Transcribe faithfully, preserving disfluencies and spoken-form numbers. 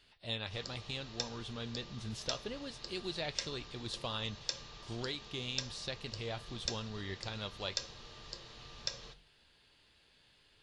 and I had my hand warmers and my mittens and stuff, and it was it was actually it was fine. Great game. Second half was one where you're kind of like